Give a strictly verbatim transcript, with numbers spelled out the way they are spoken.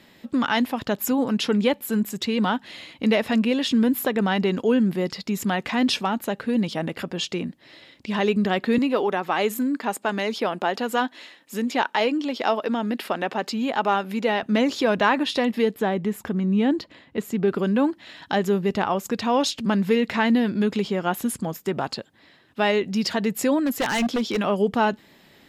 einfach dazu und schon jetzt sind sie Thema. In der evangelischen Münstergemeinde in Ulm wird diesmal kein schwarzer König an der Krippe stehen. Die heiligen drei Könige oder Weisen, Kaspar, Melchior und Balthasar, sind ja eigentlich auch immer mit von der Partie, aber wie der Melchior dargestellt wird, sei diskriminierend, ist die Begründung. Also wird er ausgetauscht. Man will keine mögliche Rassismusdebatte. Weil die Tradition ist ja eigentlich in Europa,